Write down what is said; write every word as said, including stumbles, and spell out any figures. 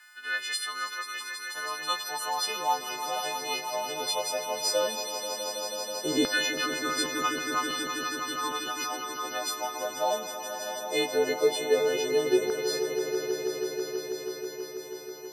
Et de l'époque supérieure régionale de France.